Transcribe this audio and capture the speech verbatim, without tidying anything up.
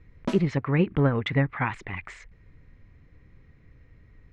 It is a great blow to their prospects.